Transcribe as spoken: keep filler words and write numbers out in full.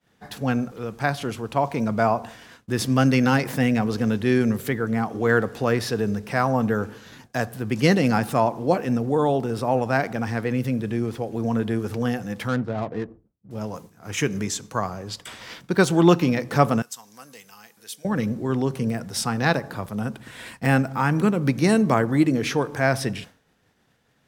When the pastors were talking about this Monday night thing I was going to do and figuring out where to place it in the calendar, at the beginning I thought, what in the world is all of that going to have anything to do with what we want to do with Lent? And it turns out, it well, I shouldn't be surprised, because we're looking at covenants on Monday night. This morning we're looking at the Sinaitic covenant, and I'm going to begin by reading a short passage.